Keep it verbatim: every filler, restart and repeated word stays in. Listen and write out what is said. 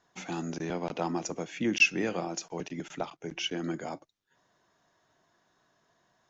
Fernseher war damals aber viel schwerer als heutige Flachbildschirme gab.